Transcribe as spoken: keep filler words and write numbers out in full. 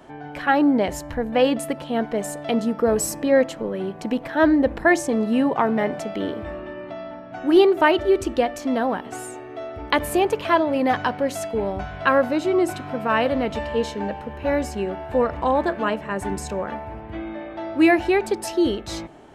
Kindness pervades the campus and you grow spiritually to become the person you are meant to be. We invite you to get to know us. At Santa Catalina Upper School, our vision is to provide an education that prepares you for all that life has in store. We are here to teach,